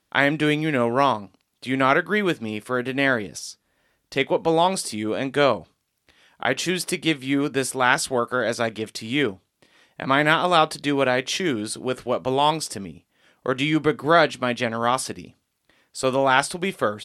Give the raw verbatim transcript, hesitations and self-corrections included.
I am doing you no wrong. Do you not agree with me for a denarius? Take what belongs to you and go. I choose to give you this last worker as I give to you. Am I not allowed to do what I choose with what belongs to me? Or do you begrudge my generosity? So the last will be first,